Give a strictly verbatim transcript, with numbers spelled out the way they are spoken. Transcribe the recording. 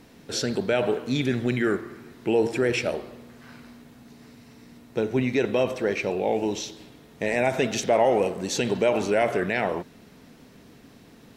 a single bevel even when you're below threshold. But when you get above threshold, all those, and I think just about all of the single bevels that are out there now are